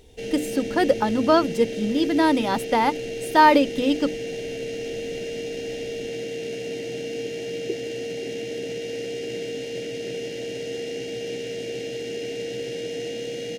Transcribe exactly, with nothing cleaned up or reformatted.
इक सुखद अनुभव यकीनी बनाने आस्तै साढ़े केक